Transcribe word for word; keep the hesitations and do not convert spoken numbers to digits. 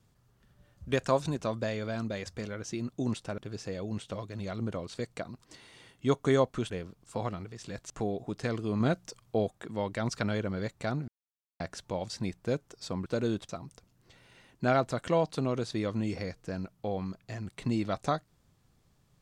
Detta avsnitt av Berg och Wernberg spelades in onsdag, det vill säga onsdagen i Almedalsveckan. Jocke och jag pusslade förhållandevis lätt på hotellrummet och var ganska nöjda med veckan. Märks på avsnittet som blev ut samt. När allt var klart så nåddes vi av nyheten om en knivattack